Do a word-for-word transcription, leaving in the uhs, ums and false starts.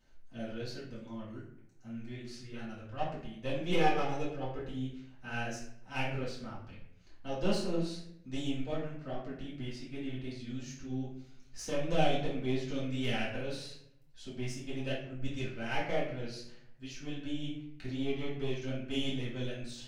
uh, reset the model, and we'll see another property. Then we have another property as address mapping. Now this is the important property. Basically it is used to send the item based on the address. So basically that will be the rack address, which will be created based on pay, label and